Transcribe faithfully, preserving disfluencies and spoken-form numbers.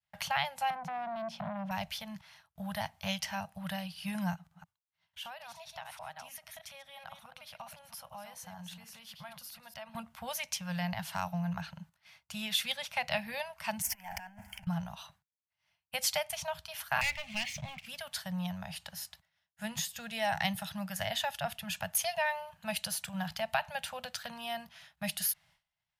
klein sein soll, Männchen oder Weibchen, oder älter oder jünger. Scheu dich nicht davor, diese Kriterien auch wirklich offen zu äußern. Schließlich möchtest du mit deinem Hund positive Lernerfahrungen machen. Die Schwierigkeit erhöhen kannst du ja dann immer noch. Jetzt stellt sich noch die Frage, was und wie du trainieren möchtest. Wünschst du dir einfach nur Gesellschaft auf dem Spaziergang? Möchtest du nach der Bud-Methode trainieren? Möchtest